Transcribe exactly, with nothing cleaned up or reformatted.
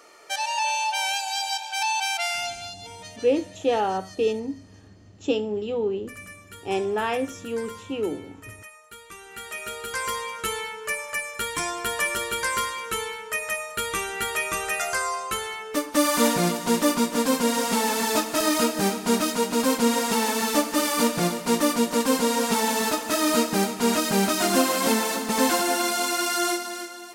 Grace Chia Pin, Cheng Liu, and Lai Siu Chiu.